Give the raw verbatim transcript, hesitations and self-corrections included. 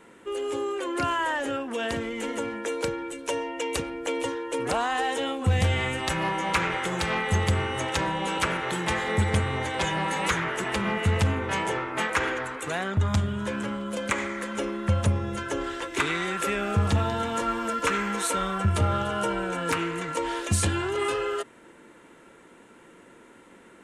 Right away, right away. Grandma, if your heart to somebody.